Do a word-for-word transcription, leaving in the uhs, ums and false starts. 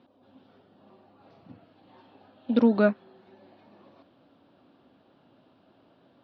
друга